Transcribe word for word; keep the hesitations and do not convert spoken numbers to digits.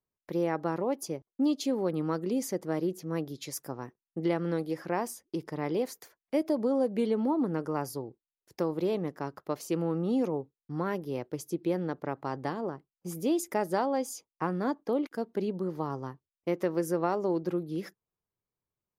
При обороте ничего не могли сотворить магического. Для многих рас и королевств это было бельмом на глазу, в то время как по всему миру магия постепенно пропадала, здесь, казалось, она только пребывала. Это вызывало у других